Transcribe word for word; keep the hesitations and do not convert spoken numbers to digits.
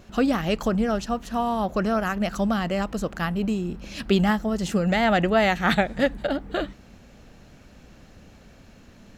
เพราะอยากให้คนที่เราชอบชอบคนที่เรารักเนี่ยเขามาได้รับประสบการณ์ที่ดีปีหน้าเขาว่าจะชวนแม่มาด้วยอะค่ะ